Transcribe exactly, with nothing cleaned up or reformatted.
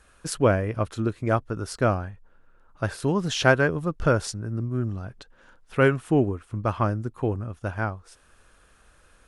This way, after looking up at the sky, I saw the shadow of a person in the moonlight thrown forward from behind the corner of the house.